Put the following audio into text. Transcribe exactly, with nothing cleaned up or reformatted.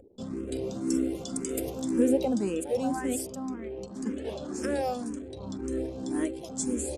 Who's it gonna be? Who do you think? Um, I can choose.